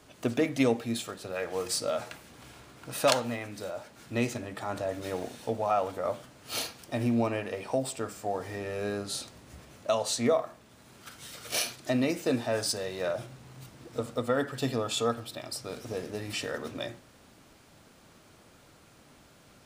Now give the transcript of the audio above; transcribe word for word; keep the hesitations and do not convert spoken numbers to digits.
The big deal piece for today was uh, a fella named uh, Nathan had contacted me a, a while ago, and he wanted a holster for his L C R. And Nathan has a, uh, a, a very particular circumstance that, that, that he shared with me.